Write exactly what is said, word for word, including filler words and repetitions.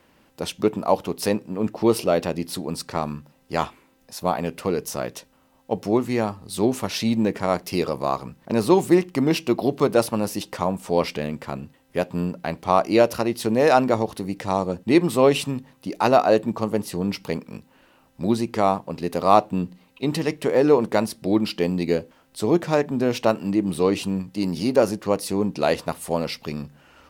Das spürten auch Dozenten und Kursleiter, die zu uns kamen. Ja, es war eine tolle Zeit. Obwohl wir so verschiedene Charaktere waren. Eine so wild gemischte Gruppe, dass man es sich kaum vorstellen kann. Wir hatten ein paar eher traditionell angehauchte Vikare, neben solchen, die alle alten Konventionen sprengten. Musiker und Literaten, Intellektuelle und ganz Bodenständige, Zurückhaltende standen neben solchen, die in jeder Situation gleich nach vorne springen.